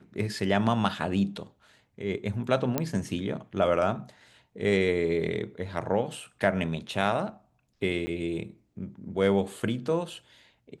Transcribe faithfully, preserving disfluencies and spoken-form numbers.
eh, se llama majadito. Eh, es un plato muy sencillo, la verdad. Eh, es arroz, carne mechada, eh, huevos fritos